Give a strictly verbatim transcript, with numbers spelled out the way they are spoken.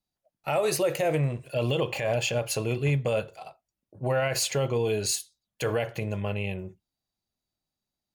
I always like having a little cash, absolutely, but where I struggle is directing the money and